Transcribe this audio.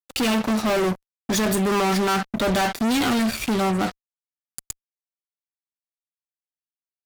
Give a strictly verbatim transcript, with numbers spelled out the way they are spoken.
alkoholu, rzec by można dodatnie, ale chwilowe.